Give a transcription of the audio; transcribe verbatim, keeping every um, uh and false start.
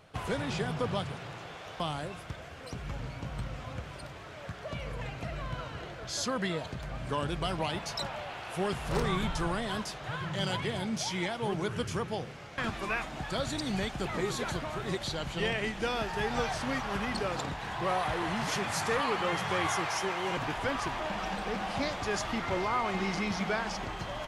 Finish at the bucket. Five. Serbia guarded by Wright. For three, Durant. And again, Seattle with the triple. For that. Doesn't he make the basics look pretty exceptional? Yeah, he does. They look sweet when he does it. Well, he should stay with those basics defensively. They can't just keep allowing these easy baskets.